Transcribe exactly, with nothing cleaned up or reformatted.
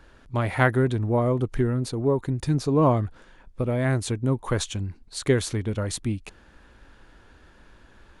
My haggard and wild appearance awoke intense alarm, but I answered no question, scarcely did I speak.